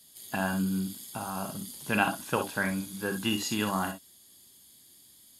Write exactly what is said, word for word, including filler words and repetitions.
and uh, they're not filtering the D C line.